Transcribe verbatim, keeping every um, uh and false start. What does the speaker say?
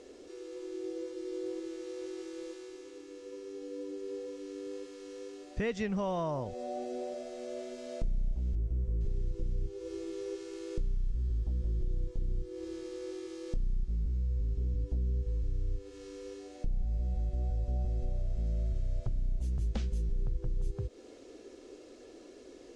Pigeonhole.